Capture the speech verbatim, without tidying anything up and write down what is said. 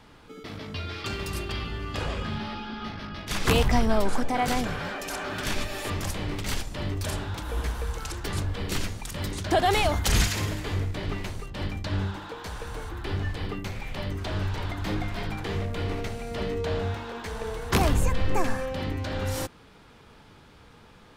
警戒は怠らないわよ。とどめよ。よいしょっと。